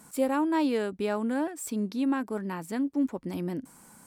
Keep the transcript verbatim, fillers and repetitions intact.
जेराव नायो बेयावनो सिंगि मागुर नाजों बुंफबनायमोन।